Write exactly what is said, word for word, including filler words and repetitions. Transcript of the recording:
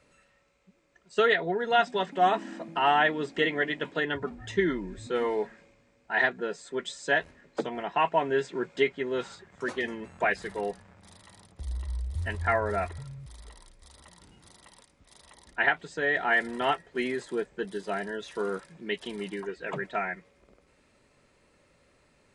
So yeah, where we last left off, I was getting ready to play number two. So I have the Switch set, so I'm going to hop on this ridiculous freaking bicycle and power it up. I have to say, I am not pleased with the designers for making me do this every time.